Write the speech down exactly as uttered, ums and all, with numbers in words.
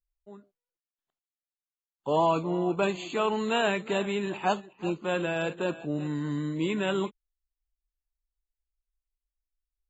قالوا بشرناك بالحق فلا تكن من القوم